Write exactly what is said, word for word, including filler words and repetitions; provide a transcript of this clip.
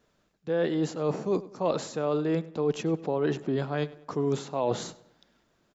there is a food court selling Teochew Porridge behind Cruz's house